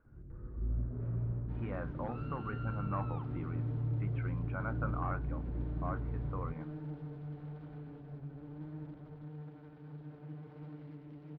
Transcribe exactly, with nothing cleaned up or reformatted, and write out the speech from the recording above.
He has also written a novel series featuring Jonathan Argyll, art historian.